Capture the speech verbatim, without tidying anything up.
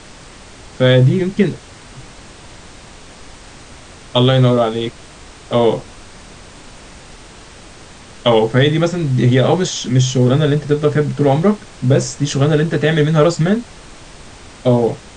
فدي يمكن. الله ينور عليك. اه اه فهي دي مثلا، دي هي اه مش مش شغلانه اللي انت تفضل فيها طول عمرك، بس دي شغلانه اللي انت تعمل منها راس مال. اه